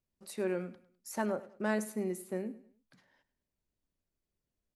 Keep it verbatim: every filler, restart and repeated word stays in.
Atıyorum sen Mersinlisin.